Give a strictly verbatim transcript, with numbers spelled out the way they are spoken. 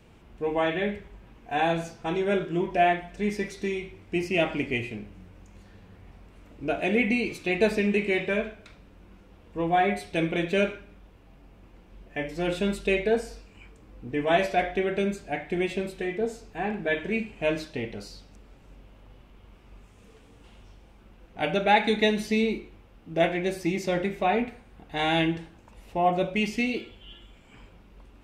provided as Honeywell BlueTag three sixty P C application. The L E D status indicator provides temperature, exertion status, device activitance activation status, and battery health status. At the back you can see that it is C certified, and for the P C